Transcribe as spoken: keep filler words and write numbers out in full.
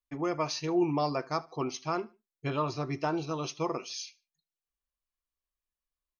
L'aigua va ser un maldecap constant per als habitants de les Torres.